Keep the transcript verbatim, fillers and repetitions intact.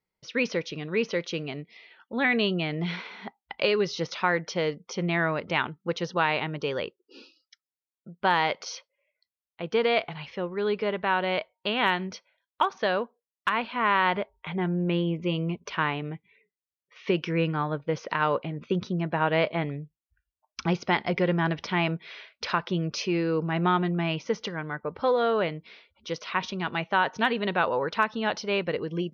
researching and researching and learning, and it was just hard to to narrow it down, which is why I'm a day late. But I did it, and I feel really good about it. And also, I had an amazing time figuring all of this out and thinking about it. And I spent a good amount of time talking to my mom and my sister on Marco Polo and just hashing out my thoughts, not even about what we're talking about today, but it would lead